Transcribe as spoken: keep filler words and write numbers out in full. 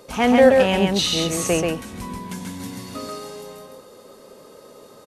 Tender and juicy.